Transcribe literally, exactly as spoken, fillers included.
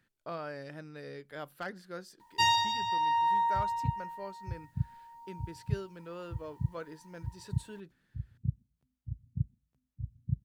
Og øh, han øh, har faktisk også kigget på min profil. Der er også tit, man får sådan en, en besked med noget, hvor, hvor det, er sådan, man, det er så tydeligt.